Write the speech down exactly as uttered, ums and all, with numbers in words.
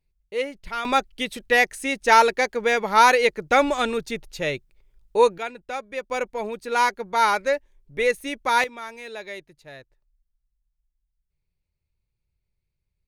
एहिठामक किछु टैक्सी चालकक व्यवहार एकदम अनुचित छैक। ओ गन्तव्य पर पहुँचलाक बाद बेसी पाइ माँगय लगैत छथि।